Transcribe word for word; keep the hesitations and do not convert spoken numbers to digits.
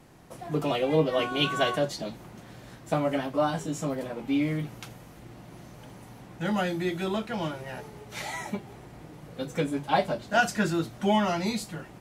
looking like a little bit like me because I touched them. Some are going to have glasses, some are going to have a beard. There might even be a good looking one in here. That's because I touched it. That's because it was born on Easter.